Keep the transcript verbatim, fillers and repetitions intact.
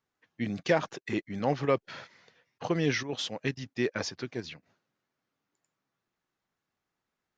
Une carte et une enveloppe premier jour sont édités à cette occasion.